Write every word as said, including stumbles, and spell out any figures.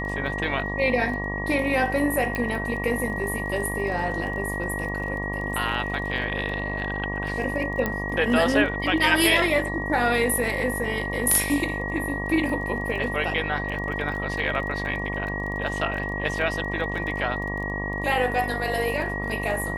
si no estoy mal. Mira, ¿quién iba a pensar que una aplicación de citas te iba a dar la respuesta correcta? Ah, para que vea. Perfecto. De todo no, se, en la vida había escuchado ese, ese, ese, ese piropo, pero es porque, no, es porque no has conseguido la persona indicada. Ya sabes, ese va a ser el piropo indicado. Claro, cuando me lo digan, me caso.